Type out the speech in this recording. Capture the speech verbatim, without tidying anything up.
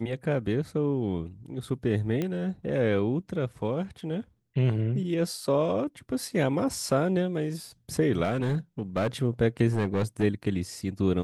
minha cabeça, o, o Superman, né? É ultra forte, né? Uhum. E é só, tipo assim, amassar, né? Mas sei lá, né? O Batman pega aqueles negócios dele, aquele cinturão